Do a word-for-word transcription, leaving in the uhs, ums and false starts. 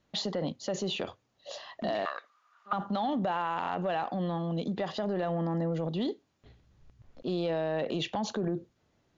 cette année, ça c'est sûr. Euh, maintenant, bah voilà, on, en, on est hyper fiers de là où on en est aujourd'hui. Et, euh, et je pense que le